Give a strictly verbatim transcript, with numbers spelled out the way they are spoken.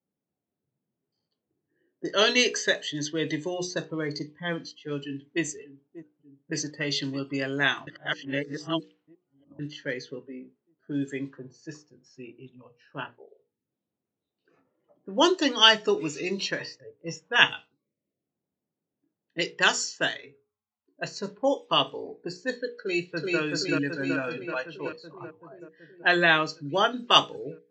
The only exception is where divorced separated parents' children visit, visitation will be allowed. And trace will be proving consistency in your travel. The one thing I thought was interesting is that it does say a support bubble specifically for those who live alone by choice allows one bubble